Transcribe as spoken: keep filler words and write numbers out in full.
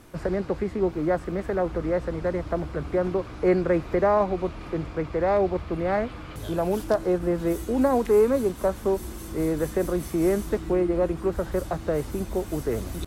El distanciamiento físico que ya hace meses las autoridades sanitarias estamos planteando en reiteradas, en reiteradas oportunidades, y la multa es desde una U T M y en caso eh, de ser reincidentes puede llegar incluso a ser hasta de cinco U T M.